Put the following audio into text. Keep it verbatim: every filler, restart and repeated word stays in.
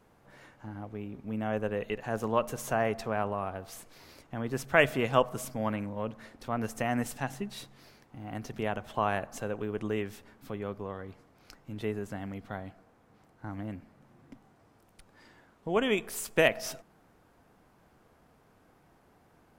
Uh, we, we know that it, it has a lot to say to our lives. And we just pray for your help this morning, Lord, to understand this passage and to be able to apply it so that we would live for your glory. In Jesus' name we pray. Amen. Well, what do we expect